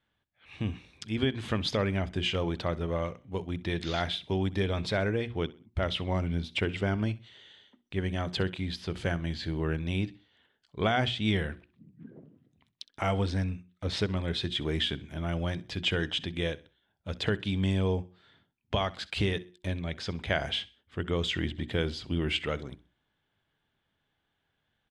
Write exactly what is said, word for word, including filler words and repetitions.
Hmm. Even from starting off the show, we talked about what we did last, what we did on Saturday with Pastor Juan and his church family, giving out turkeys to families who were in need. Last year, I was in a similar situation, and I went to church to get a turkey meal, box kit, and like some cash for groceries because we were struggling.